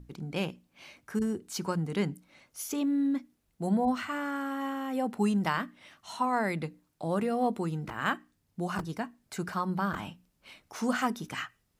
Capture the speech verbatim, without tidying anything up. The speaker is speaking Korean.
직원들인데 그 직원들은 seem 뭐뭐 하여 보인다, hard 어려워 보인다, 뭐 하기가? to come by 구하기가